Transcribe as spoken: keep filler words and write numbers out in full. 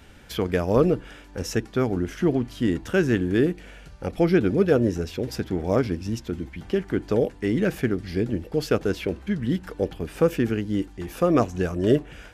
Sur Garonne, un secteur où le flux routier est très élevé, un projet de modernisation de cet ouvrage existe depuis quelques temps et il a fait l'objet d'une concertation publique entre fin février et fin mars dernier